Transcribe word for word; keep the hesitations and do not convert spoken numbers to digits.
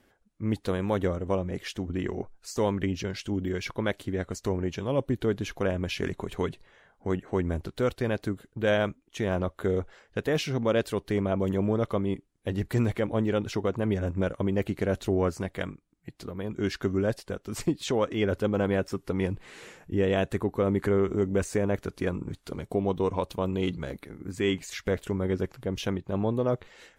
mit tudom én, magyar valamelyik stúdió, Storm Region stúdió, és akkor meghívják a Storm Region alapítóit, és akkor elmesélik, hogy hogy, hogy, hogy ment a történetük, de csinálnak, tehát elsősorban retro témában nyomulnak, ami egyébként nekem annyira sokat nem jelent, mert ami nekik retro, az nekem, mit tudom én, őskövület, tehát az így soha életemben nem játszottam ilyen, ilyen játékokkal, amikről ők beszélnek, tehát ilyen, mit tudom én, Commodore hatvannégy, meg zé iksz Spectrum, meg ezek nekem semmit nem mondanak,